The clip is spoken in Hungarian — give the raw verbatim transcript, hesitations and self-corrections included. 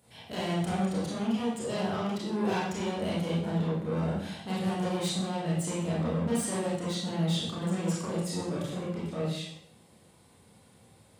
tanított minket, amit ő átél egy-egy nagyobb megrendelésnél, egy céggel való beszélgetésnél, és akkor az egész kollekcióval felépítve is